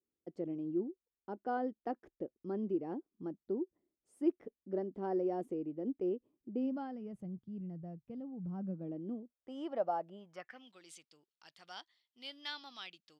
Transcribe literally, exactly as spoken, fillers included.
ಆಚರಣೆಯು ಅಕಾಲ್ ತಖ್ತ್ ಮಂದಿರ ಮತ್ತು ಸಿಖ್ ಗ್ರಂಥಾಲಯ ಸೇರಿದಂತೆ ದೇವಾಲಯ ಸಂಕೀರ್ಣದ ಕೆಲವು ಭಾಗಗಳನ್ನು ತೀವ್ರವಾಗಿ ಜಖಂಗೊಳಿಸಿತು ಅಥವಾ ನಿರ್ನಾಮ ಮಾಡಿತು.